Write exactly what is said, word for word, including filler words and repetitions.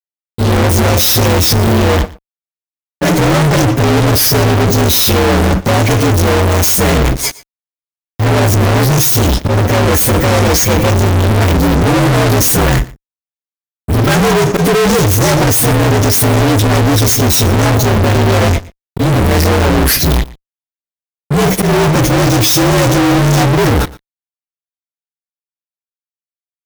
Возвращайся в мир. Огромный пыль сердечный, так и его оставить. Возможностей, руководство королевской академии магии множество. Могут подтвердить запросто могут установить магические сигналы барьера и даже ловушки. Некоторые опыт вроде всего этого не был.